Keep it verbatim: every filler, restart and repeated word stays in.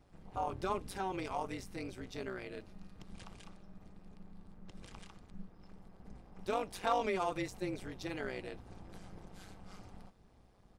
Oh, don't tell me all these things regenerated. Don't tell me all these things regenerated.